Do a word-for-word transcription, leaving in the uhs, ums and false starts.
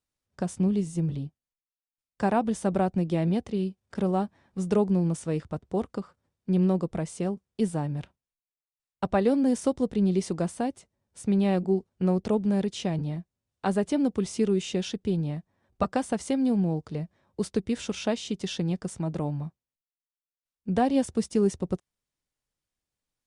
коснулись земли. Корабль с обратной геометрией крыла вздрогнул на своих подпорках, немного просел и замер. Опаленные сопла принялись угасать, сменяя гул на утробное рычание, а затем на пульсирующее шипение, пока совсем не умолкли, уступив шуршащей тишине космодрома. Дарья спустилась по под...